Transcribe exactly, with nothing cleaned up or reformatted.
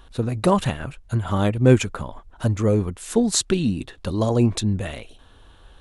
so they got out and hired a motor car and drove at full speed to Lullington Bay.